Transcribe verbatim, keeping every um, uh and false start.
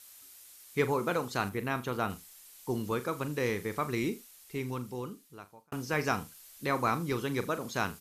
Hiệp hội Bất động sản Việt Nam cho rằng, cùng với các vấn đề về pháp lý, thì nguồn vốn là khó khăn dai dẳng, đeo bám nhiều doanh nghiệp bất động sản